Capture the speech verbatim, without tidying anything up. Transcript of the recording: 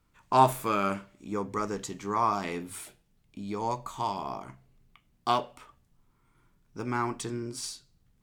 offer your brother to drive your car up the mountains